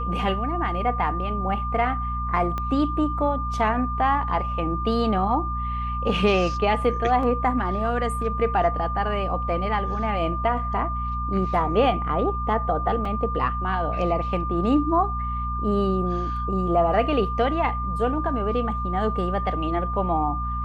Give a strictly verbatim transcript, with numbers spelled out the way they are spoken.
de alguna manera también muestra al típico chanta argentino eh, que hace todas estas maniobras siempre para tratar de obtener alguna ventaja. Y también ahí está totalmente plasmado el argentinismo y, y la verdad que la historia, yo nunca me hubiera imaginado que iba a terminar como,